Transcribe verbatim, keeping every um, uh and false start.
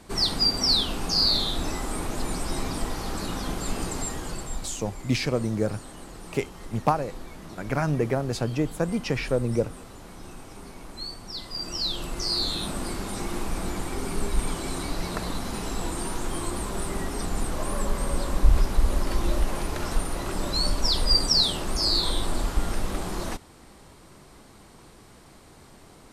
Di Schrödinger, che mi pare una grande grande saggezza. Dice Schrödinger: